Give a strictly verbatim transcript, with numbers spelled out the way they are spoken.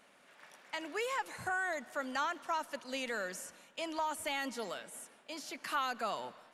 And we have heard from nonprofit leaders in Los Angeles, in Chicago,